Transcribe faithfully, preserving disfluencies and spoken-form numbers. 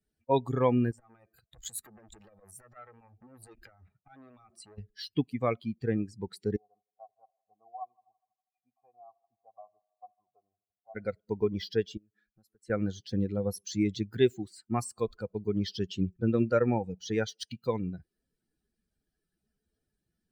ogromny zamek. To wszystko będzie dla Was za darmo. Muzyka, animacje, sztuki walki i trening z boksteryjnym. Stargard Pogoni Szczecin. Na specjalne życzenie dla Was przyjedzie Gryfus, maskotka Pogoni Szczecin. Będą darmowe przejażdżki konne.